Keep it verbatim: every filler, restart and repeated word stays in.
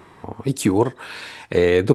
i Cure, e